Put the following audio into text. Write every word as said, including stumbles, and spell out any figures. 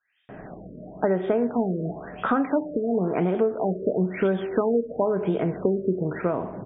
At the same time, contact scanning enables us to ensure stronger quality and safety control.